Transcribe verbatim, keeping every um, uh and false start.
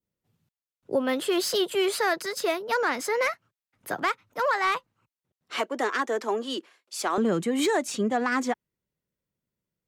我们去戏剧社之前要暖身啊！走吧，跟我来。还不等阿德同意，小柳就热情地拉着